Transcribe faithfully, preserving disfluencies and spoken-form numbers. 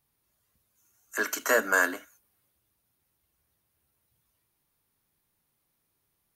الكتاب مالي.